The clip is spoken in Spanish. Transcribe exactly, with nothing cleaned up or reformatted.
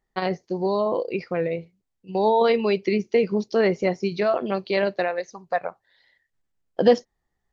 Ah, estuvo, híjole, muy, muy triste y justo decía, si yo no quiero otra vez un perro.